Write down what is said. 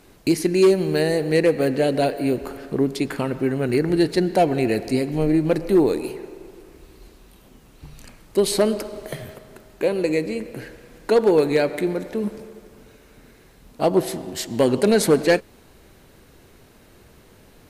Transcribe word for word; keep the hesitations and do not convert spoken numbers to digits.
इसलिए मैं मेरे पर ज़्यादा ये रुचि खान पीन में नहीं, मुझे चिंता बनी रहती है कि मेरी मृत्यु होगी। तो संत कहने लगे जी कब होगी आपकी मृत्यु? अब उस भक्त ने सोचा